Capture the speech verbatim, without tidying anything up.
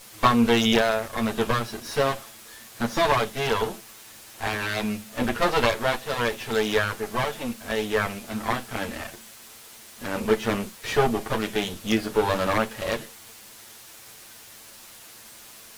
on the uh, on the device itself. And it's not ideal, um, and because of that, Ratel actually uh, they're writing a um, an iPhone app, um, which I'm sure will probably be usable on an iPad.